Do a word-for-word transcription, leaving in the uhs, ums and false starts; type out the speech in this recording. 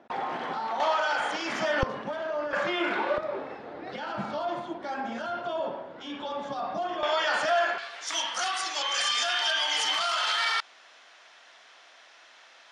Ahora sí se los puedo decir. Ya soy su candidato y con su apoyo voy a ser su próximo presidente.